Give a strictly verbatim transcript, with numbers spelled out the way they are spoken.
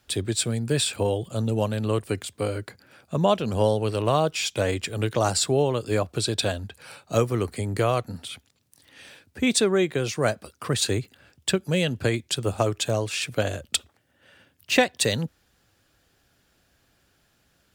between this hall and the one in Ludwigsburg, a modern hall with a large stage and a glass wall at the opposite end, overlooking gardens. Peter Rieger's rep, Chrissy, took me and Pete to the Hotel Schwert. Checked in,